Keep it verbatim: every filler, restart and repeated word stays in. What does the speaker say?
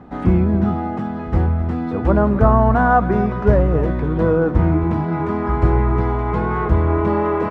few. So when I'm gone, I'll be glad to love you.